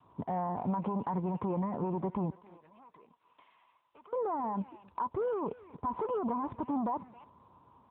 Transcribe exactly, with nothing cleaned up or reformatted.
මගෙන් අරගෙන තියෙන විවිධ තීන්දුව. ඉතින් අපි පසුගිය බ්‍රහස්පතින්දා